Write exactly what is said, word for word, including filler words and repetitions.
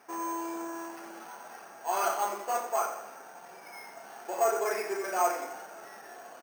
और हम सब पर बहुत बड़ी जिम्मेदारी